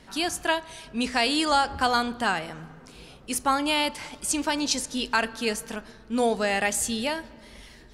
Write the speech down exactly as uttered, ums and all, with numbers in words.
Оркестра Михаила Калантая. Исполняет симфонический оркестр «Новая Россия»,